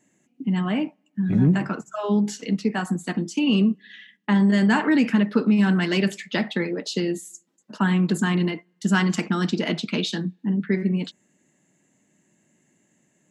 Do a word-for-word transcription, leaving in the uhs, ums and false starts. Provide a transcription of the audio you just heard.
in L A. Uh, mm-hmm. That got sold in two thousand seventeen. And then that really kind of put me on my latest trajectory, which is applying design and ed- design and technology to education and improving the education.